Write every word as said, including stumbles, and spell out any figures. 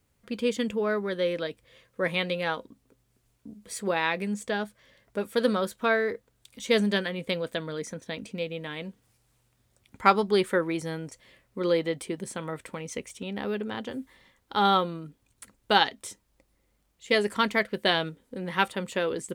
Reputation tour where they like were handing out swag and stuff. But for the most part, she hasn't done anything with them really since nineteen eighty-nine. Probably for reasons related to the summer of twenty sixteen, I would imagine. Um, but she has a contract with them, and the halftime show is the